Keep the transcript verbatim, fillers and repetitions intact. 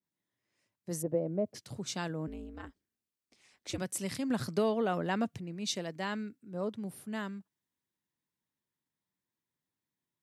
וזה באמת תחושה לא נעימה. כשמצליחים לחדור לעולם הפנימי של אדם מאוד מופנם,